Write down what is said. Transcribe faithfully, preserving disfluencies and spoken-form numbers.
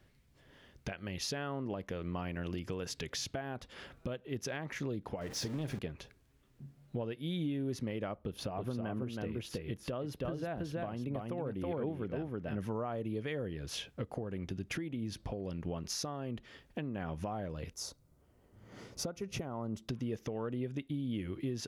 That may sound like a minor legalistic spat, but it's actually quite significant. While the E U is made up of sovereign, sovereign member, states, member states, it does, it does possess, possess binding, binding authority, authority over, them, over them in a variety of areas, according to the treaties Poland once signed and now violates. Such a challenge to the authority of the E U is